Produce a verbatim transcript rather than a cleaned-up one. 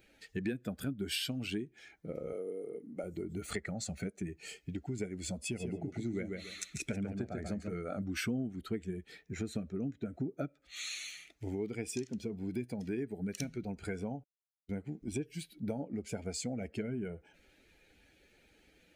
eh bien, tu es en train de changer euh, bah, de, de fréquence, en fait, et, et du coup, vous allez vous sentir beaucoup, beaucoup plus ouvert. ouvert. Expérimentez, par exemple, exemple, un bouchon, vous trouvez que les, les choses sont un peu longues, puis d'un coup, hop, vous vous redressez, comme ça, vous vous détendez, vous remettez un peu dans le présent. D'un coup, vous êtes juste dans l'observation, l'accueil.